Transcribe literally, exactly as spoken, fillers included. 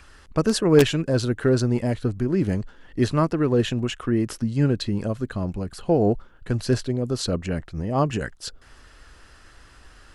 But this relation, as it occurs in the act of believing, is not the relation which creates the unity of the complex whole, consisting of the subject and the objects.